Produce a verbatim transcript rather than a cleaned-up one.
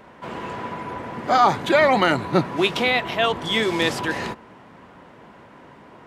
Ah, gentlemen. We can't help you, mister.